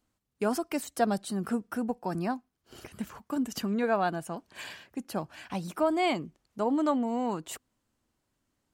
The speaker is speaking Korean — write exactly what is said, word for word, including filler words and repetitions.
여섯 개 숫자 맞추는 그, 그 복권이요? 근데 복권도 종류가 많아서. 그쵸? 아, 이거는 너무너무 축